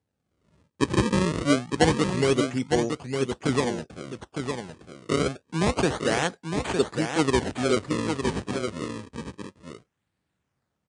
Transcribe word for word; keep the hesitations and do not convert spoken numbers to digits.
You're going to get to know the people, get to know the president, the president. Uh, not just that, not just the people that are